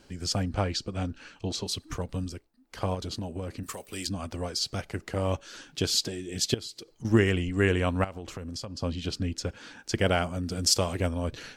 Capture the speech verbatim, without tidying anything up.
the same pace, but then all sorts of problems. The car just not working properly. He's not had the right spec of car. Just it's just really, really unravelled for him. And sometimes you just need to to get out and, and start again. And I